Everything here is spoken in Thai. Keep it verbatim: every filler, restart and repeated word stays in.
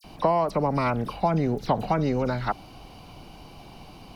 ก็จะประมาณข้อนิ้วสองข้อนิ้วนะครับ